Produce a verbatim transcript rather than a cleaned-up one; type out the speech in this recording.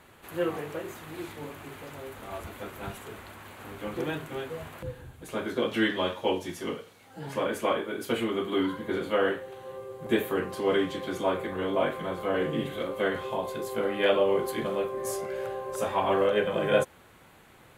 No, but it's really cool people. Oh, that's fantastic. Do you want to come in? Come in. It's like it's got a dreamlike quality to it. It's like it's like especially with the blues because it's very different to what Egypt is like in real life. You know, it's very Egypt is very hot. It's very yellow. It's you know like it's Sahara. You know like that.